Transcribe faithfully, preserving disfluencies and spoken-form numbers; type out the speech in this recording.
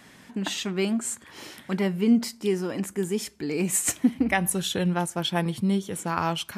schwingst und der Wind dir so ins Gesicht bläst. Ganz so schön war es wahrscheinlich nicht. Es war arschkalt.